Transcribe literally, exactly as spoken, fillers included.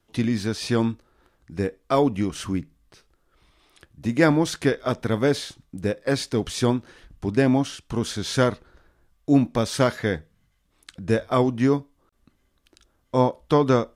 utilización de Audio Suite. Digamos que a través de esta opción podemos procesar un pasaje de audio o toda